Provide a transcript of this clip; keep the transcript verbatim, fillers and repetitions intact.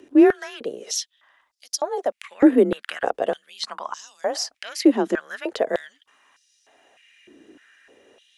We are ladies. It's only the poor who need get up at unreasonable hours, those who have their living to earn.